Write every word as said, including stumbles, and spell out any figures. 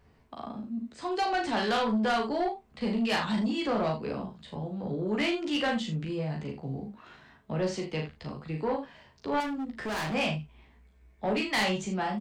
어, 성적만 잘 나온다고 되는 게 아니더라고요. 정말 오랜 기간 준비해야 되고 어렸을 때부터. 그리고 또한 그 안에 어린 나이지만